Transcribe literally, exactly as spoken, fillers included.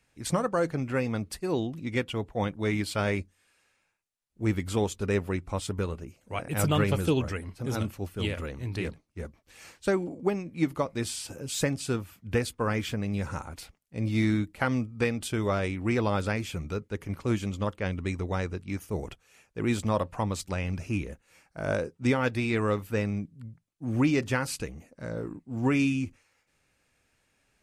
It's not a broken dream until you get to a point where you say, we've exhausted every possibility. Right, it's Our an dream unfulfilled dream. It's an isn't unfulfilled it? Yeah, dream. Indeed. Yeah, yeah. So when you've got this sense of desperation in your heart, and you come then to a realization that the conclusion's not going to be the way that you thought, there is not a promised land here, uh, the idea of then readjusting, uh, re...